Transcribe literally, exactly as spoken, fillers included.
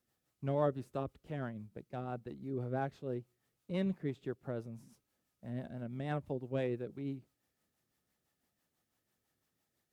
nor have you stopped caring, but God, that you have actually increased your presence in, in a manifold way that we